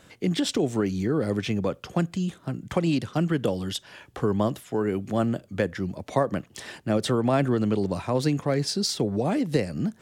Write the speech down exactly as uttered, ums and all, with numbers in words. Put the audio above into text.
In just over a year, averaging about twenty-eight hundred dollars per month for a one-bedroom apartment. Now, it's a reminder we're in the middle of a housing crisis, so why then